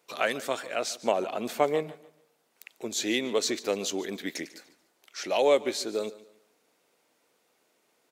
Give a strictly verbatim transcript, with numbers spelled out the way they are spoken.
einfach erstmal anfangen und sehen, was sich dann so entwickelt. Schlauer bist du dann